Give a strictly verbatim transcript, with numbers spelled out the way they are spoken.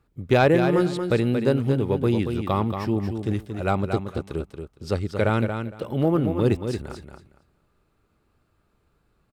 بیٛارٮ۪ن منٛز پرندن ہُنٛد وبٲیی زُکام چھُ مُختلِف علاماتو خٲطرٕ ظٲہِر کران تہٕ عموٗمَن مٲرِتھ ژھٕنان۔